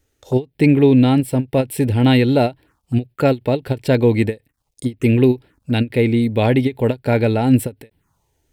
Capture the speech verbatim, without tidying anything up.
ಹೋದ್ ತಿಂಗ್ಳು ನಾನ್ ಸಂಪಾದ್ಸಿದ್ ಹಣ ಎಲ್ಲ ಮುಕ್ಕಾಲ್ ಪಾಲ್ ಖರ್ಚಾಗೋಗಿದೆ. ಈ ತಿಂಗ್ಳು ನನ್ ಕೈಲಿ ಬಾಡಿಗೆ ಕೊಡಕ್ಕಾಗಲ್ಲ ಅನ್ಸತ್ತೆ.